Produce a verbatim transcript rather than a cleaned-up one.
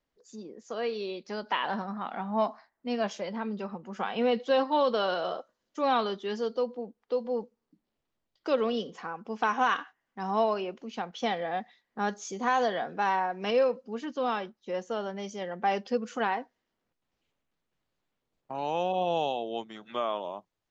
挤，所以就打得很好。然后那个谁他们就很不爽，因为最后的重要的角色都不都不各种隐藏不发话，然后也不想骗人，然后其他的人吧没有不是重要角色的那些人吧又推不出来。哦，我明白了。